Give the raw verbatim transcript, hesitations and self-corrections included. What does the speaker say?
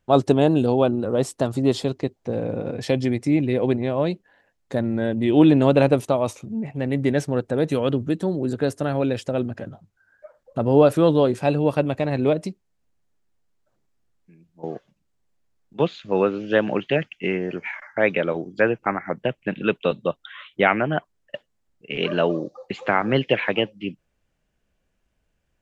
التمان اللي هو الرئيس التنفيذي لشركه آه، شات جي بي تي اللي هي اوبن اي اي، كان آه، بيقول ان هو ده الهدف بتاعه اصلا، ان احنا ندي ناس مرتبات يقعدوا في بيتهم والذكاء الاصطناعي هو اللي يشتغل مكانهم. طب هو في وظائف هل هو خد مكانها دلوقتي؟ هو بص، هو زي ما قلت لك، الحاجة لو زادت عن حدها بتنقلب ضدها. يعني أنا إيه، لو استعملت الحاجات دي